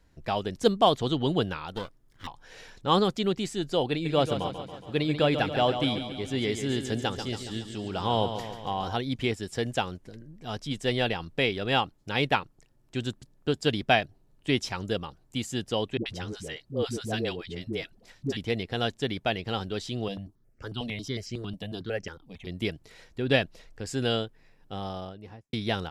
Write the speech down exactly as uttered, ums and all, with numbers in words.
高的，正报酬是稳稳拿的。好，然后呢，进入第四周，我跟你预告什么？我跟你预告一档标的，也是也是成长性十足，然后啊、呃，它的 E P S 成长啊、呃、季增要两倍，有没有？哪一档？就是这这礼拜最强的嘛，第四周最强是谁？二十三个维权点。这几天你看到这礼拜你看到很多新闻，盘中连线新闻等等都在讲维权点，对不对？可是呢，呃，你还是一样啦，